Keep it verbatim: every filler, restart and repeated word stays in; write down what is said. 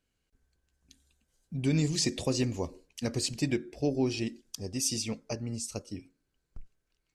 Donnez-vous cette troisième voie: la possibilité de proroger la décision administrative.